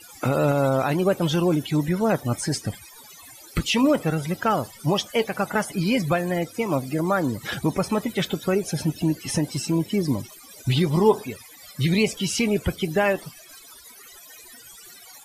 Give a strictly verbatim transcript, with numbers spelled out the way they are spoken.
Э, они в этом же ролике убивают нацистов. Почему это развлекалово? Может, это как раз и есть больная тема в Германии? Вы посмотрите, что творится с, антимити... с антисемитизмом. В Европе еврейские семьи покидают